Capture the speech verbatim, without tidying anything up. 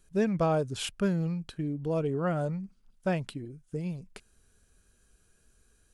Then by the spoon to Bloody Run, thank you, the ink.